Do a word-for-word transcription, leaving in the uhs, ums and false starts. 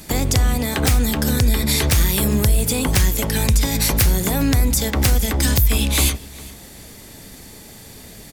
The diner on the corner, I am waiting at the counter for the man to pour the coffee.